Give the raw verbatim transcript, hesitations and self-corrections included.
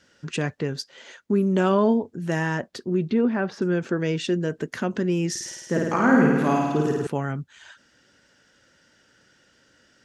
objectives. We know that we do have some information that the companies that are involved with the forum